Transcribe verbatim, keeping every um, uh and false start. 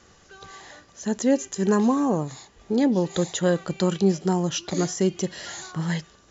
соответственно мало не был тот человек который не знала что на свете бывает